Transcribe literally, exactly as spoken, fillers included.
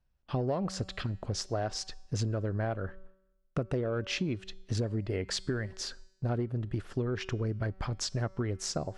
How long such conquests last is another matter. That they are achieved is everyday experience, not even to be flourished away by Potsnappery itself.